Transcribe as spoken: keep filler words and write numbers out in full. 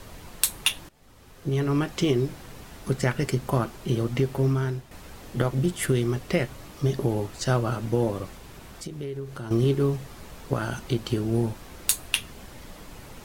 Niano matin ochake kikot e odeko man dok bichwe matek me o sawa aboro tibedo ka ng'ido wa e tie wo.